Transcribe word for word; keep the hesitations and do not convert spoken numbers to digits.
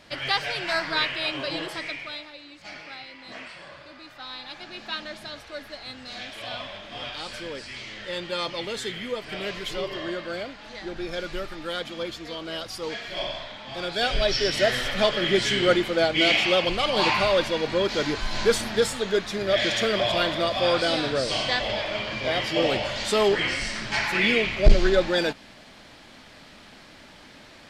It's definitely nerve-wracking, but you just have to play how you usually play, and then you'll be fine. I think we found ourselves towards the end there, so. Absolutely. And um, Alyssa, you have committed yourself to Rio Grande. Yeah. You'll be headed there. Congratulations on that. So, an event like this, that's helping get you ready for that next level. Not only the college level, both of you. This this is a good tune-up because tournament time's not far down the road. Definitely. Absolutely. So, for you, on the Rio Grande.